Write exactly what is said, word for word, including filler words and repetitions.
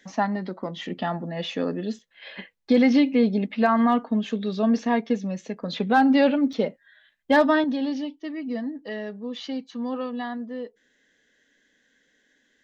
Seninle de konuşurken bunu yaşıyor olabiliriz. Gelecekle ilgili planlar konuşulduğu zaman biz herkes meslek konuşuyor. Ben diyorum ki ya ben gelecekte bir gün e, bu şey Tomorrowland'i